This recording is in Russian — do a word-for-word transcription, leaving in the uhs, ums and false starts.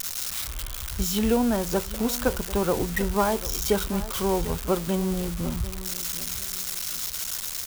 Зеленая закуска, которая убивает всех микробов в организме.